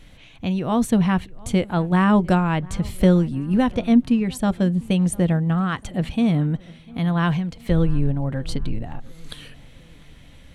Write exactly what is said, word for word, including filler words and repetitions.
And you also have to allow God to fill you. You have to empty yourself of the things that are not of Him and allow Him to fill you in order to do that.